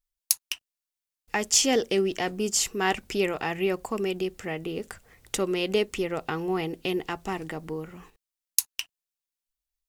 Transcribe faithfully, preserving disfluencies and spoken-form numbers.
Achiel ewi abich mar piero ariyo komedi pradek to mede piero ang'wen en apar gaboro.